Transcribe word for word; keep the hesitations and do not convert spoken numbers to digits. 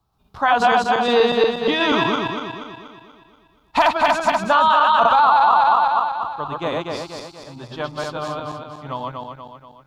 Presence is you. Happiness is not about for the gays and the gemstones, you know,